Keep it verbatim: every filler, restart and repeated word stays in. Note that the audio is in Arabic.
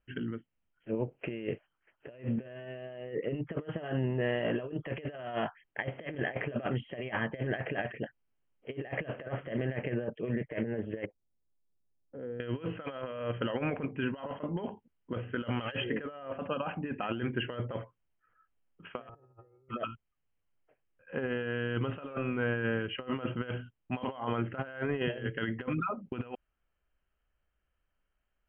بس. اوكي. طيب آه، انت مثلا آه، لو انت كده عايز تعمل اكله بقى مش سريعه، هتعمل اكله اكله، ايه الاكله بتعرف تعملها كده؟ تقول لي بتعملها ازاي؟ آه، بص انا في العموم ما كنتش بعرف اطبخ، بس لما عشت مم. كده فتره لوحدي اتعلمت شويه طبخ. ف بتعمل ازاي بقى؟ آه، مثلا آه، شاورما الفراخ مره عملتها يعني حلو. كانت جامده وده.